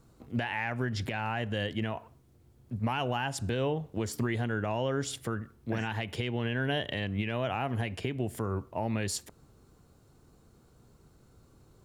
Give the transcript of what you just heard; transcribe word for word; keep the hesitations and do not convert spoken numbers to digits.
the average guy that, you know, my last bill was three hundred dollars for when I had cable and internet. And you know what? I haven't had cable for almost